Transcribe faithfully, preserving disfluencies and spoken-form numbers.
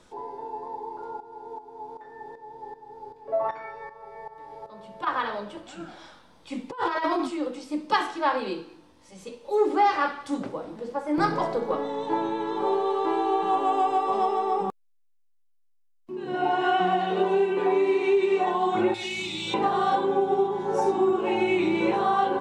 Quand tu pars à l'aventure, tu, tu pars à l'aventure, tu sais pas ce qui va arriver. C'est ouvert à tout, quoi. Il peut se passer n'importe quoi.